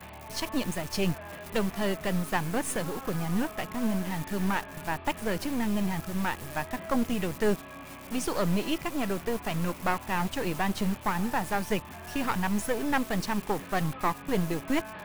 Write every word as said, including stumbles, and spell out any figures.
trách nhiệm giải trình, đồng thời cần giảm bớt sở hữu của nhà nước tại các ngân hàng thương mại và tách rời chức năng ngân hàng thương mại và các công ty đầu tư. Ví dụ ở Mỹ, các nhà đầu tư phải nộp báo cáo cho Ủy ban Chứng khoán và Giao dịch khi họ nắm giữ năm phần trăm cổ phần có quyền biểu quyết